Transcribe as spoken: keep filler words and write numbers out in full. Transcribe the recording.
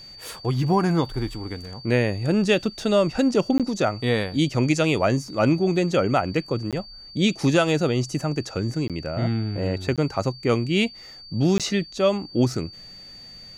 어, 이번에는 어떻게 될지 모르겠네요. 네, 현재 토트넘 현재 홈구장 예. 이 경기장이 완, 완공된 지 얼마 안 됐거든요. 이 구장에서 맨시티 상대 전승입니다. 음. 네, 최근 다섯 경기 무실점 오 승.